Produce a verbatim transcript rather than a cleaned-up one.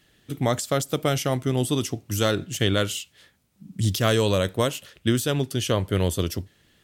Max Verstappen şampiyon olsa da çok güzel şeyler hikaye olarak var. Lewis Hamilton şampiyon olsa da çok